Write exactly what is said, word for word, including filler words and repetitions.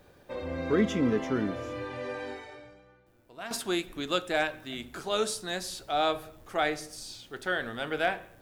Preaching the truth. Well, last week we looked at the closeness of Christ's return. Remember that?